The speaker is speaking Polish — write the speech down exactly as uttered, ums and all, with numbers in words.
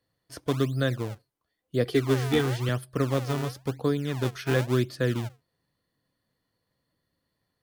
Nic podobnego. Jakiegoś więźnia wprowadzono spokojnie do przyległej celi.